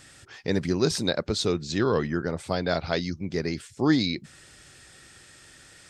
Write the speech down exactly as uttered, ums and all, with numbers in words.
And if you listen to episode zero, you're going to find out how you can get a free